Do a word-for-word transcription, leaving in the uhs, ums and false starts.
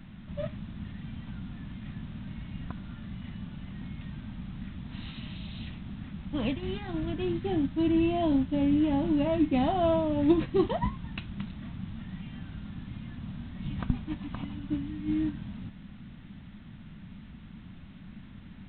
Video, video, video, video, video.